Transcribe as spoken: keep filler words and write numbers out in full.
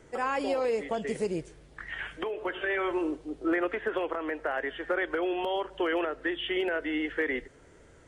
Febbraio e quanti sì. feriti? Dunque, le notizie sono frammentarie, ci sarebbe un morto e una decina di feriti.